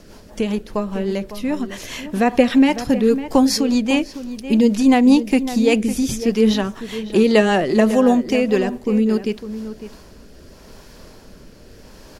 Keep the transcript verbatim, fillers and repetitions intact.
Territoire lecture va permettre de consolider une dynamique qui existe déjà et la, la volonté de la communauté